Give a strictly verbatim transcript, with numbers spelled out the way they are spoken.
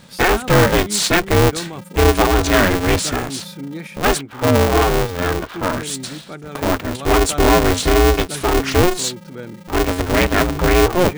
After its second involuntary recess, West Cornwall and Hearst quarters once more resumed its functions under the great evergreen oak